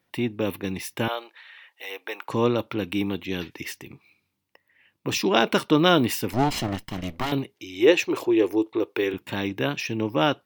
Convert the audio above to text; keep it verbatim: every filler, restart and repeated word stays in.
עתיד באפגניסטן בין כל הפלגים הג'יהאדיסטיים. בשורה התחתונה אני סבור שלטליבן יש מחויבות כלפי אל-קאעידה שנובעת